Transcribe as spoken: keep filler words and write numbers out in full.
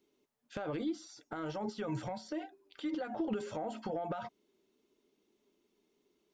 Fabrice, un gentilhomme français, quitte la cour de France pour embarquer